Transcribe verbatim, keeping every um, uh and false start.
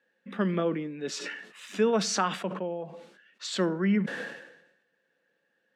promoting this philosophical, cerebral